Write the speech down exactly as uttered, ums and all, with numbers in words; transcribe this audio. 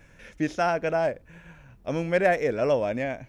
พิซซ่าก็ได้เอามึงไม่ได้ไดเอทแล้วเหรอวะเนี่ย